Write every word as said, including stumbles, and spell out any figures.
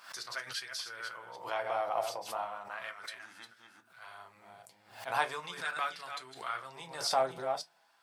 Het is nog enigszins uh, op rijbare afstand naar, naar Emmen toe. Um, en hij wil niet naar het buitenland toe, hij wil niet naar het Saudi-Arabische.